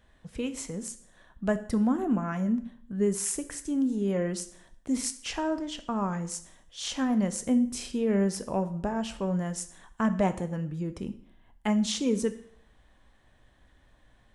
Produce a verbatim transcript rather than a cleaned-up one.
faces, but to my mind, these sixteen years, these childish eyes, shyness and tears of bashfulness are better than beauty, and she is a